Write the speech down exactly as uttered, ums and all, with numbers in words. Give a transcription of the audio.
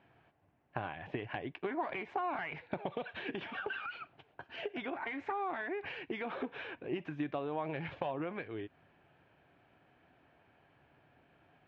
係先係，我話誒 sorry， 伊講 I'm sorry， 伊講伊直接到咗往嘅否認咪會。